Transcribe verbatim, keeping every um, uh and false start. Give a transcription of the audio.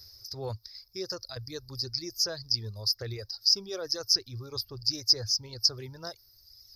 И этот обет будет длиться девяносто лет. В семье родятся и вырастут дети, сменятся времена